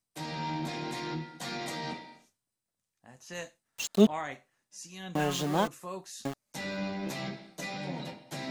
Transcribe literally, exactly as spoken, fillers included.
That's it. All right. See you on down the road, folks.